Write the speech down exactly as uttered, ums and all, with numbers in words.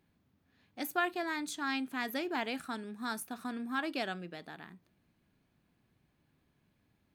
اسپارکل اند شاین فضایی برای خانم هاست تا خانم ها رو گرامی بدارن.